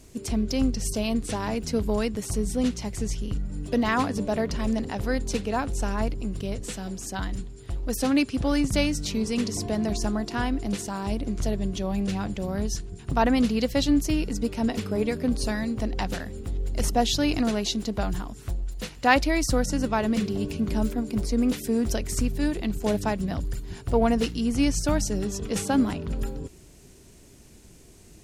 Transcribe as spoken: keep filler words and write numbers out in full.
Tempting to stay inside to avoid the sizzling Texas heat. But now is a better time than ever to get outside and get some sun. With so many people these days choosing to spend their summertime inside instead of enjoying the outdoors, vitamin D deficiency is becoming a greater concern than ever, especially in relation to bone health. Dietary sources of vitamin D can come from consuming foods like seafood and fortified milk, but one of the easiest sources is sunlight.